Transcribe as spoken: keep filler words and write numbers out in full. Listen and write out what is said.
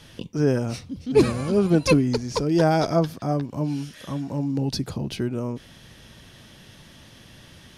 Yeah, yeah, it would have been too easy. So yeah, I've, I've I'm I'm I'm multicultural. Um,